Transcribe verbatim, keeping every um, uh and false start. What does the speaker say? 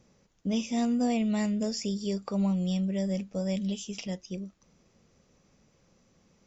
Dejando el mando siguió como miembro del Poder Legislativo.